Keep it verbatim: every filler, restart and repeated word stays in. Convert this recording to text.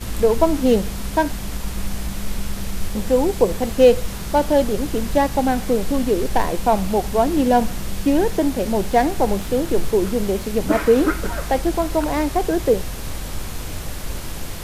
Đỗ Văn Hiền, Phan trú quận Thanh Khê. Vào thời điểm kiểm tra, công an phường thu giữ tại phòng một gói ni lông chứa tinh thể màu trắng và một số dụng cụ dùng để sử dụng ma túy. Tại cơ quan công an, các đối tượng